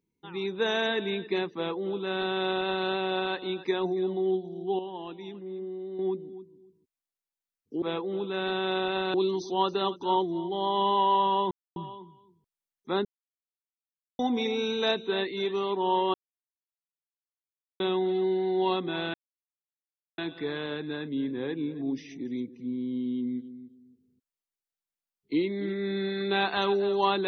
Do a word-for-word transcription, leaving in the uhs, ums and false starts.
بذلك فأولئك هم الظالمون فأولئك صدق الله فاتبعوا ملة إبراهيم وما كان من المشركين إن أول